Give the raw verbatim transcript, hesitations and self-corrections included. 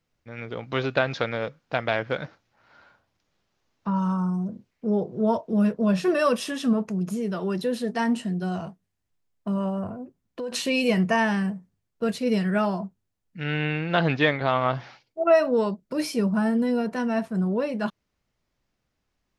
那那种不是单纯的蛋白粉。啊，我我我我是没有吃什么补剂的，我就是单纯的，呃，多吃一点蛋，多吃一点肉，嗯，那很健康啊。因为我不喜欢那个蛋白粉的味道。